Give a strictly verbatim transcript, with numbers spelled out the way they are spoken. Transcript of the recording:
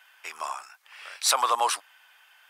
Amon. Right. Some of the most